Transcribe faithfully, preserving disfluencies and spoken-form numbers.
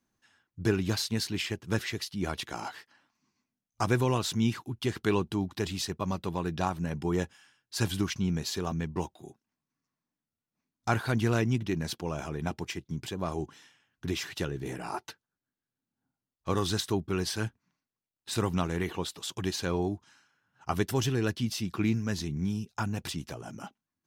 Byl jasně slyšet ve všech stíhačkách a vyvolal smích u těch pilotů, kteří si pamatovali dávné boje se vzdušnými silami bloku. Archandělé nikdy nespoléhali na početní převahu, když chtěli vyhrát. Rozestoupili se, srovnali rychlost s Odiseou a vytvořili letící klín mezi ní a nepřítelem.